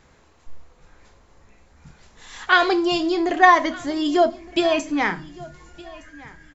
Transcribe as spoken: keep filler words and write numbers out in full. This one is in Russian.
а мне не нравится ее песня